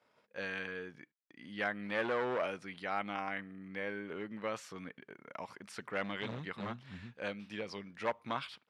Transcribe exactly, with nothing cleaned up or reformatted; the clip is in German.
äh, Young Nello, also Jana Nell irgendwas, so eine, auch Instagrammerin, Mhm, wie auch immer, mhm, mhm. ähm, die da so einen Drop macht.